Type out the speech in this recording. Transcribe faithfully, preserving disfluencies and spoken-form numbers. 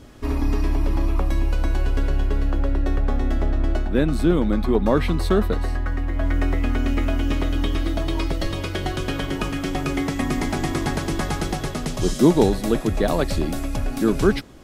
Then zoom into a Martian surface. With Google's Liquid Galaxy, your virtual